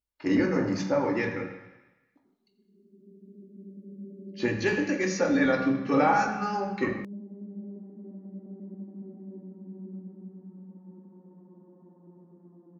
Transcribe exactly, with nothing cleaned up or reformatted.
che io non gli stavo dietro. C'è gente che si allena tutto l'anno, che...